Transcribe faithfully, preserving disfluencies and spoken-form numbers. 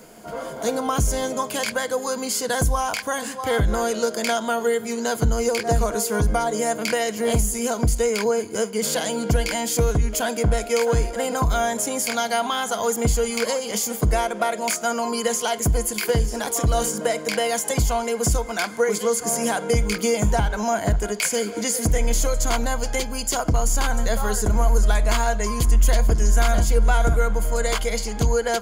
Thinking my sins gon' catch back up with me, shit, that's why I pray. Paranoid looking out my rear view, never know your day. Caught his first body, having bad dreams. See, help me stay awake. You ever get shot and you drink and sure you tryna get back your way. It ain't no iron teens, when I got mines, I always make sure you ate. If you forgot about it, gon' stun on me, that's like a spit to the face. And I took losses back to back, I stay strong, they was hoping I break. Wish Los could see how big we getting, died a month after the tape. We just was thinking short term, never think we talk about signing. That first of the month was like a holiday, used to trap for design. She a bottle girl before that cash, she do it up.